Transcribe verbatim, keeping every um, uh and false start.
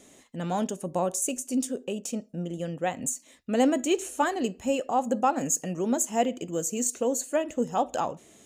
an amount of about sixteen to eighteen million rands. Malema did finally pay off the balance, and rumors had it it was his close friend who helped out.